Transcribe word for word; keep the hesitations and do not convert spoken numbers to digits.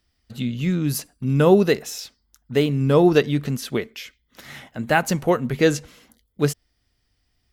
you use know this. They know that you can switch. And that's important because with